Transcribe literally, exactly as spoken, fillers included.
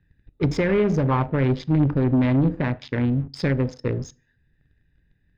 Its areas of operation include manufacturing, services,